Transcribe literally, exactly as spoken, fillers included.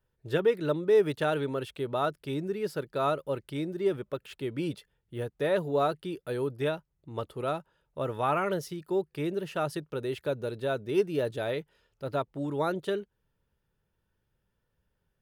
जब एक लंबे विचार विमर्श के बाद, केंद्रीय सरकार और केंद्रीय विपक्ष के बीच, यह तय हुआ कि अयोध्या, मथुरा और वाराणसी को केंद्र शासित प्रदेश का दर्जा दे दिया जाए, तथा पूर्वांचल